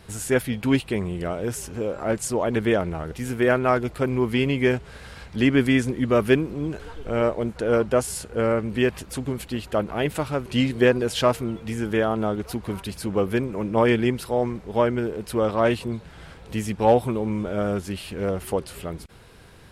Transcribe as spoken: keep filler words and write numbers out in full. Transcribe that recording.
dass es sehr viel durchgängiger ist äh, als so eine Wehranlage. Diese Wehranlage können nur wenige Lebewesen überwinden äh, und äh, das äh, wird zukünftig dann einfacher. Die werden es schaffen, diese Wehranlage zukünftig zu überwinden und neue Lebensräume äh, zu erreichen, die sie brauchen, um äh, sich äh, fortzupflanzen.